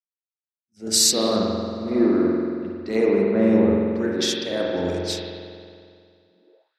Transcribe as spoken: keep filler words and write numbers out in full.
The Sun, Mirror, and Daily Mail are British tabloids.